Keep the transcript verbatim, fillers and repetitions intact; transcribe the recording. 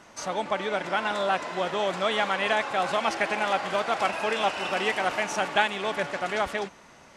Segon període arribant en l'Equador. No hi ha manera que els homes que tenen la pilota perforin la porteria que defensa Dani López, que també va fer un...